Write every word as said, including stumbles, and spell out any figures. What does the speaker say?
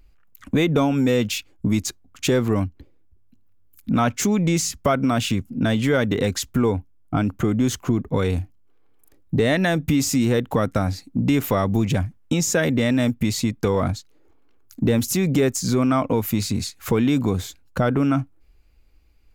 wey don merge with Chevron. Na through dis partnership, Nigeria dey explore and produce crude oil. The N N P C headquarters dey for Abuja. Inside the N N P C towers, dem still get zonal offices for Lagos, Kaduna,